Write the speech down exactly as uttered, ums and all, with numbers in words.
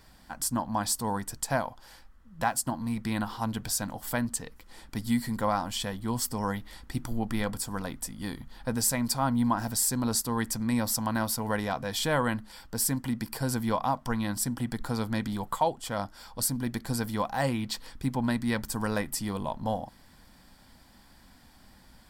That's not my story to tell. That's not me being one hundred percent authentic. But you can go out and share your story. People will be able to relate to you. At the same time, you might have a similar story to me or someone else already out there sharing, but simply because of your upbringing, simply because of maybe your culture, or simply because of your age, people may be able to relate to you a lot more.